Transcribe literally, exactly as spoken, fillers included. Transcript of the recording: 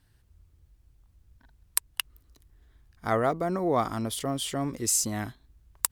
Awuraba no wɔ anosorɔsorɔm esia.